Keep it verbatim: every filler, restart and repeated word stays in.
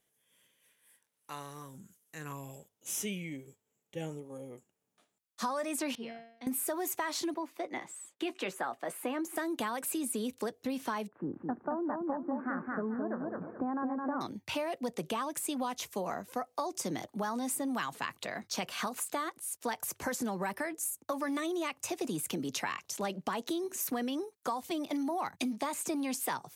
Um, and I'll see you down the road. Holidays are here, and so is fashionable fitness. Gift yourself a Samsung Galaxy Z Flip three five G, a phone that folds in half to literally stand on its own. Pair it with the Galaxy Watch four for ultimate wellness and wow factor. Check health stats, flex personal records. Over ninety activities can be tracked, like biking, swimming, golfing, and more. Invest in yourself